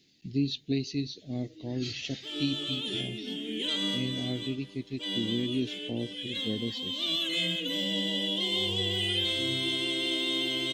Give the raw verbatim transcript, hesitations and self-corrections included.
These places are called Shakti Peethas and are dedicated to various powerful goddesses.